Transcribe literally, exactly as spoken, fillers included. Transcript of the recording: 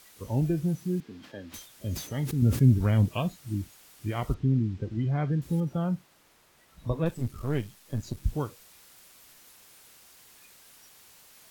for own businesses and, and, and strengthen the things around us, the, the opportunities that we have influence on. But let's encourage and support